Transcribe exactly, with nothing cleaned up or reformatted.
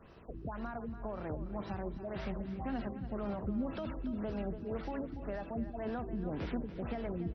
Llamar un correo. Vamos a revisar estas informaciones aquí por unos minutos del Ministerio Público, que da cuenta de lo siguiente. Es especial de